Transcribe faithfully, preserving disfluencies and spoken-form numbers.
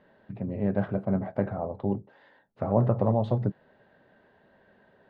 كيميائية داخلة فأنا محتاجها على طول. فهو أنت طالما وصلت